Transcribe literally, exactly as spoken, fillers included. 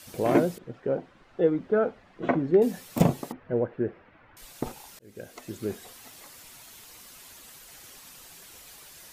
pliers. Let's go. There we go. She's in. And watch this. There we go. She's loose.